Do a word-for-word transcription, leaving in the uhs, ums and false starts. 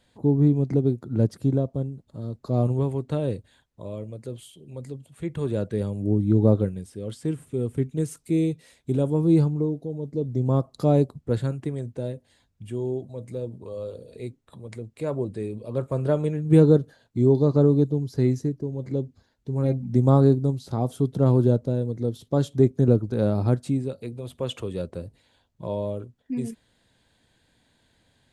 को भी मतलब एक लचकीलापन अ, का अनुभव होता है। और मतलब मतलब फिट हो जाते हैं हम वो योगा करने से। और सिर्फ फिटनेस के अलावा भी हम लोगों को मतलब दिमाग का एक प्रशांति मिलता है। जो मतलब अ, एक मतलब क्या बोलते हैं, अगर पंद्रह मिनट भी अगर योगा करोगे तुम सही से, तो मतलब तुम्हारा दिमाग एकदम साफ सुथरा हो जाता है, मतलब स्पष्ट देखने लगता है, हर चीज़ एकदम स्पष्ट हो जाता है। और इस